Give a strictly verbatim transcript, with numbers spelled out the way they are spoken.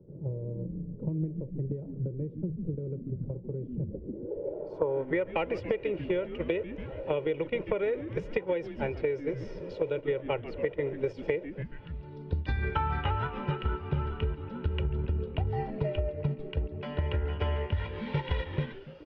uh, Government of India, the National Skill Development Corporation. So we are participating here today. Uh, we are looking for a district-wise franchises so that we are participating in this fair.